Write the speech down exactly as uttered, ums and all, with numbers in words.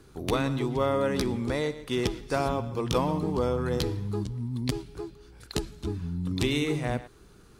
When you worry, you make it double. Don't worry. Be happy.